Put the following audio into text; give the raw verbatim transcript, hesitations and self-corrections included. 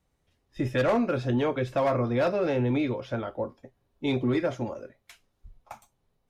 Cicerón reseñó que estaba rodeado de enemigos en la corte, incluida su madre.